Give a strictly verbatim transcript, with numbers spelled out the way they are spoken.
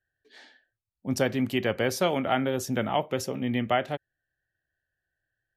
Und seitdem geht er besser und andere sind dann auch besser. Und in dem Beitrag